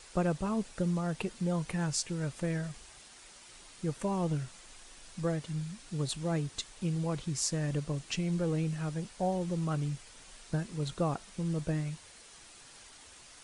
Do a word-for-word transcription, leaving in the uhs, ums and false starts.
But about the Market Milcaster affair, your father, Breton, was right in what he said about Chamberlain having all the money that was got from the bank.